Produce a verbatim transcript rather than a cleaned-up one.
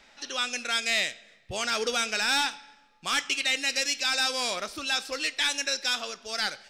வாங்கன்றாங்க. போனா விடுவாங்களா? மாட்டிக்கிட்ட என்ன கதிக்கு ஆளாவும்? ரசூலுல்லாஹ் சொல்லிட்டாங்கன்றதுக்காக அவர் போறார்.